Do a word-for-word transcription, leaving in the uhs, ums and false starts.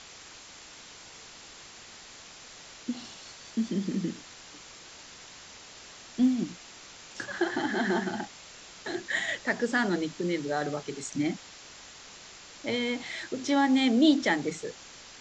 うん。たくさんのニックネームがあるわけですね。えー、うちはね、みーちゃんです。